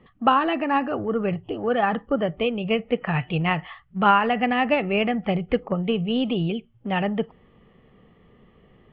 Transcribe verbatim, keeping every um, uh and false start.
பாலகனாக உருவெடுத்து ஒரு அற்புதத்தை நிகழ்த்தி காட்டினார். பாலகனாக வேடம் தரித்து கொண்டு வீதியில் நடந்து